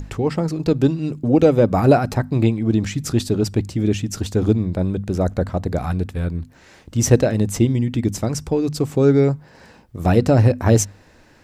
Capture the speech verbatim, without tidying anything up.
Torchance unterbinden oder verbale Attacken gegenüber dem Schiedsrichter respektive der Schiedsrichterin dann mit besagter Karte geahndet werden. Dies hätte eine zehnminütige Zwangspause zur Folge. Weiter he- heißt